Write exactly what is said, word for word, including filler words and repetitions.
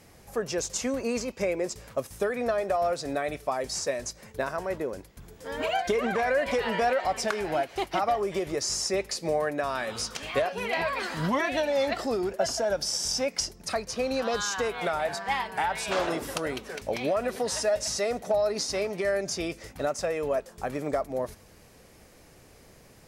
For just two easy payments of thirty-nine dollars and ninety-five cents. Now, how am I doing? Getting better, getting better. I'll tell you what, how about we give you six more knives? Yep. We're going to include a set of six titanium edge steak knives, absolutely free. A wonderful set, same quality, same guarantee, and I'll tell you what, I've even got more.